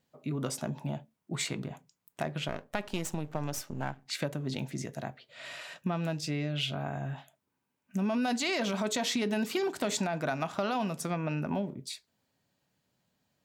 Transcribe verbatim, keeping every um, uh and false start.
i udostępnię u siebie. Także taki jest mój pomysł na Światowy Dzień Fizjoterapii. Mam nadzieję, że... No mam nadzieję, że chociaż jeden film ktoś nagra. No hello, no co wam będę mówić?